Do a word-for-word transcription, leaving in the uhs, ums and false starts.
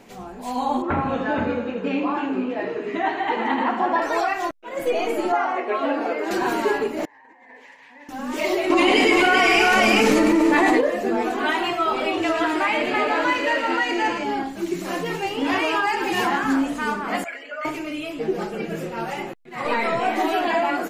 Oh, thank you. Ako ba po? Ano si Essie?